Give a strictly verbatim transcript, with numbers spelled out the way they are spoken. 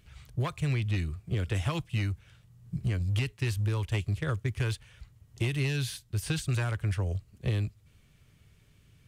what can we do, you know, to help you, you know, get this bill taken care of, because it is, the system's out of control. And